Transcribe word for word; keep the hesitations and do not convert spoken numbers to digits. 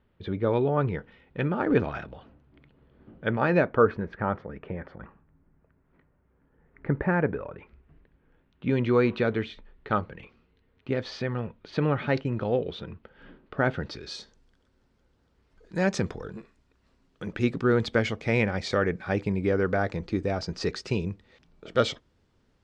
as we go along here. Am I reliable? Am I that person that's constantly canceling? Compatibility. Do you enjoy each other's company? Do you have similar similar hiking goals and preferences? That's important. When Peekaboo and Special K and I started hiking together back in two thousand sixteen, Special